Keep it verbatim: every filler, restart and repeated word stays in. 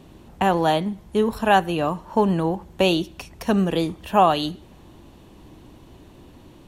Elen, uwchraddio, hwnnw, beic, Cymru, rhoi.